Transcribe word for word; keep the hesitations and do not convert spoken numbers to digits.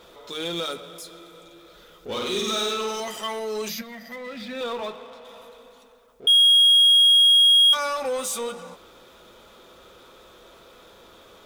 عطلت وإذا الوحوش حشرت والنار سجرت